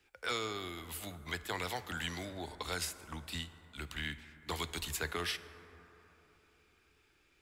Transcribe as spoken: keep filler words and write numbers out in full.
Euh, vous mettez en avant que l'humour reste l'outil le plus dans votre petite sacoche.